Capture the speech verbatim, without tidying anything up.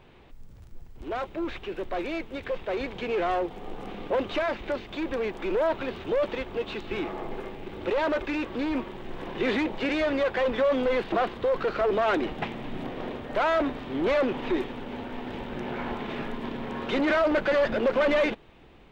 На опушке заповедника стоит генерал. Он часто вскидывает бинокль и смотрит на часы. Прямо перед ним лежит деревня, окаймленная с востока холмами. Там немцы. Генерал наклоняет